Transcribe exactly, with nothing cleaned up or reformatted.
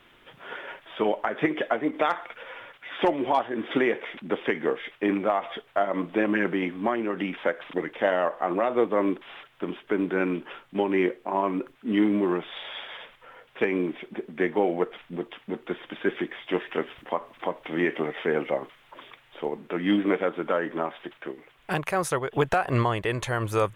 So I think I think that somewhat inflates the figures in that um, there may be minor defects with a car, and rather than them spending money on numerous things, they go with, with, with the specifics just as what, what the vehicle has failed on. So they're using it as a diagnostic tool. And Councillor, with, with that in mind, in terms of